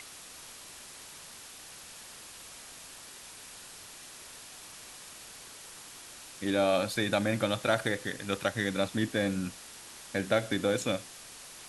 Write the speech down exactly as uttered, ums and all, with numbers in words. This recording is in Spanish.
Y lo, sí, también con los trajes que, los trajes que transmiten el tacto y todo eso.